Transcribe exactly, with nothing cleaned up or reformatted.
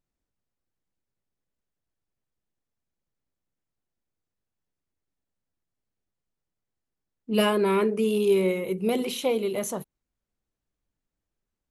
لا، انا عندي ادمان للشاي للاسف.